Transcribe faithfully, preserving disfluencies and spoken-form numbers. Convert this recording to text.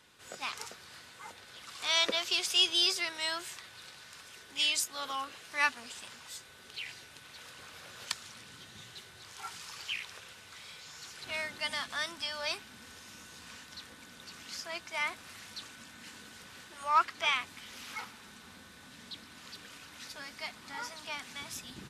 that. And if you see these, remove these little rubber things. You're gonna undo it, just like that, and walk back so it doesn't get messy.